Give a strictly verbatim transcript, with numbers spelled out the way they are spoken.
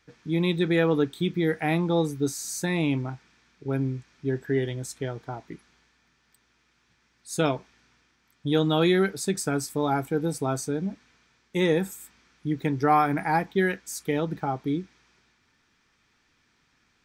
you need to be able to keep your angles the same when you're creating a scale copy. So you'll know you're successful after this lesson if you can draw an accurate scaled copy